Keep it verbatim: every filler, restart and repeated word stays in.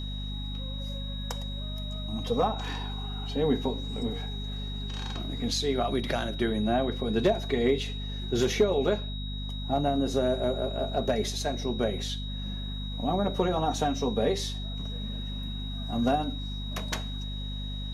onto that. See, we put, we've, you can see what we're kind of doing there. We put in the depth gauge, there's a shoulder, and then there's a, a, a base, a central base. Well, I'm going to put it on that central base, and then